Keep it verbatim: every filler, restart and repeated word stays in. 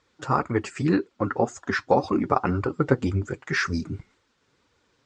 Taten wird viel und oft gesprochen über andere, dagegen wird geschwiegen.